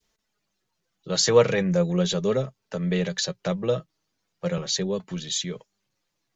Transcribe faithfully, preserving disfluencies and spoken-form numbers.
La seua renda golejadora també era acceptable per a la seua posició.